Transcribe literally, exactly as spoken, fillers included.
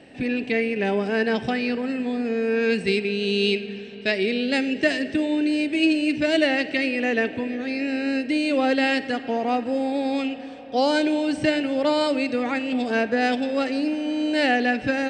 في الكيل وأنا خير المنزلين فإن لم تأتوني به فلا كيل لكم عندي ولا تقربون قالوا سنراود عنه أباه وإنا لفاعلون